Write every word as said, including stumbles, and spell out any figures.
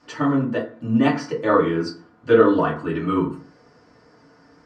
determine the next areas that are likely to move.